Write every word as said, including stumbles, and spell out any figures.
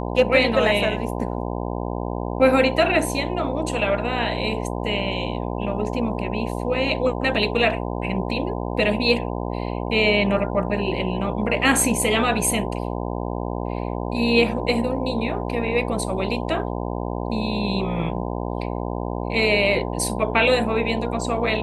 ¿Qué Bueno, películas has eh, visto? pues ahorita recién no mucho, la verdad. Este, lo último que vi fue una película argentina, pero es vieja. Eh, no recuerdo el, el nombre. Ah, sí, se llama Vicente. Y es, es de un niño que vive con su abuelita y mm, eh, su papá lo dejó viviendo con su abuela.